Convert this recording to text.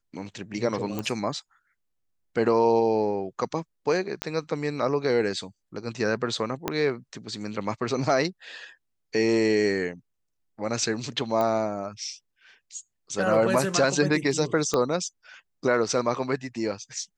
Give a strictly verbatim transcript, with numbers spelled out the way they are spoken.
no nos triplican, no mucho son mucho más. más, pero capaz puede que tenga también algo que ver eso, la cantidad de personas, porque tipo, si mientras más personas hay, eh, van a ser mucho más, o sea, van a Claro, haber pueden más ser más chances de que esas competitivos. personas, claro, sean más competitivas.